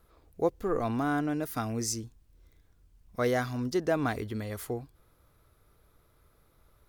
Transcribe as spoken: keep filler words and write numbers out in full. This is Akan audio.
Wɔpere ɔman no ne fahodzi. Ɔyɛ ahomegyeda ma adwumayɛfo.